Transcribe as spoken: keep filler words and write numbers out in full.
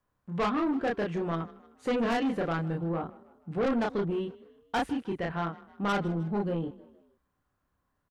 وہاں ان کا ترجمہ سنگھالی زبان میں ہوا، وہ نقل بھی اصل کی طرح معدوم ہو گئیں۔